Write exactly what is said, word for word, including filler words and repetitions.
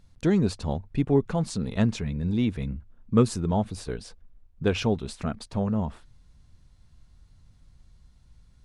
During this talk, people were constantly entering and leaving, most of them officers, their shoulder straps torn off.